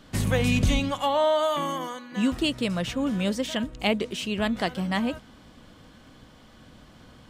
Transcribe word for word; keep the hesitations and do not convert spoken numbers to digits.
UK के मशहूर musician Ed Sheeran का कहना है